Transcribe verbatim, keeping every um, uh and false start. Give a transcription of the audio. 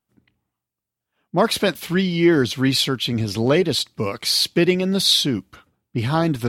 Mark spent three years researching his latest book, Spitting in the Soup, Behind the